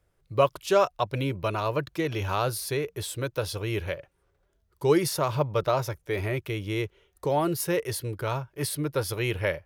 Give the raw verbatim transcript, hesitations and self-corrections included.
بقچہ اپنی بناوٹ کے لحاظ سے اسمِ تصغیر ہے۔ کوئی صاحب بتا سکتے ہیں کہ یہ کون سے اسم کا اسمِ تصغیر ہے؟